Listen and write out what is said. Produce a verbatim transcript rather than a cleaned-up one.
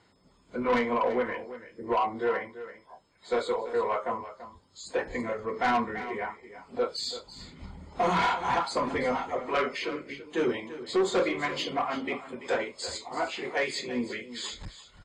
annoying a lot of women with what I'm doing. So I sort of feel like I'm stepping over a boundary here that's uh, perhaps something a, a bloke shouldn't be doing. It's also been mentioned that I'm big for dates. I'm actually eighteen weeks